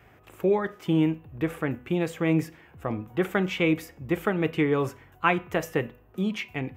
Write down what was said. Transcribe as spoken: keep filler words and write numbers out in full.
fourteen different penis rings from different shapes, different materials. I tested each and